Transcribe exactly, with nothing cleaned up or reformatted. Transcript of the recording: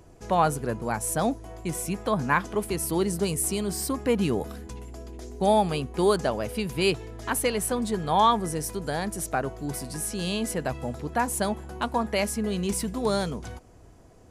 pós-graduação e se tornar professores do ensino superior. Como em toda a U F V, a seleção de novos estudantes para o curso de Ciência da Computação acontece no início do ano.